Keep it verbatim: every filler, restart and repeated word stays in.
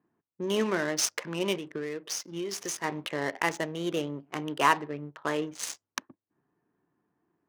Numerous community groups use the center as a meeting and gathering place.